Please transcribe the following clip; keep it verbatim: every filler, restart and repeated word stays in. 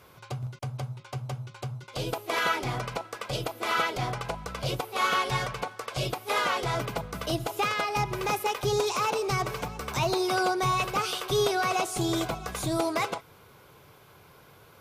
الثعلب الثعلب الثعلب الثعلب الثعلب مسك الأرنب وقال له ما تحكي ولا شي، شو ما